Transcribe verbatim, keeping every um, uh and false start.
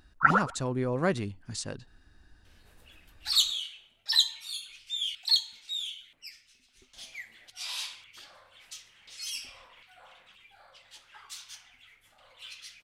I have told you already, I said.